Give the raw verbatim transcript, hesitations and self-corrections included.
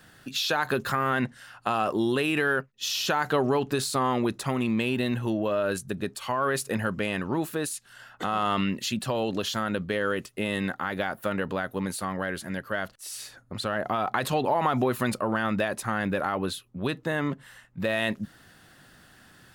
Chaka Khan. Uh, later, Chaka wrote this song with Tony Maiden, who was the guitarist in her band Rufus. Um, she told LaShonda Barrett in I Got Thunder, Black Women Songwriters and Their Craft. I'm sorry. Uh, I told all my boyfriends around that time that I was with them that